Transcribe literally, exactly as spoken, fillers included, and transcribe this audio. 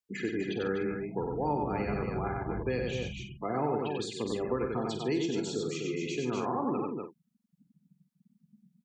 tributary for walleye out of Blackfoot fish. Biologists from the Alberta Conservation Association are on them.